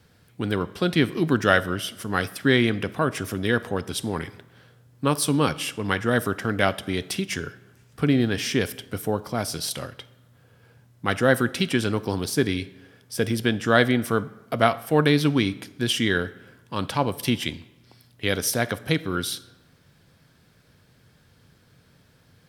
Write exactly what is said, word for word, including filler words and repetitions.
when there were plenty of Uber drivers for my three a.m. departure from the airport this morning. Not so much when my driver turned out to be a teacher, putting in a shift before classes start. My driver teaches in Oklahoma City, said he's been driving for about four days a week this year on top of teaching. He had a stack of papers